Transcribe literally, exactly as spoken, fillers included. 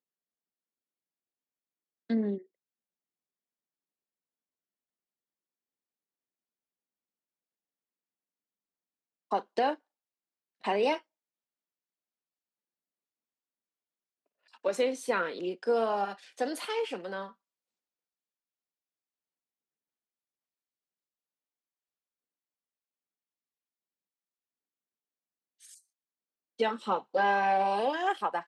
嗯。好的，好的呀。我先想一个，咱们猜什么呢？行，好的，好的。